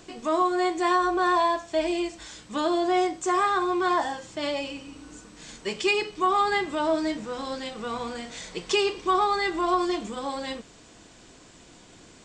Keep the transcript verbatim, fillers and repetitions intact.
Rolling down my face, rolling down my face. They keep rolling, rolling, rolling, rolling. They keep rolling, rolling, rolling.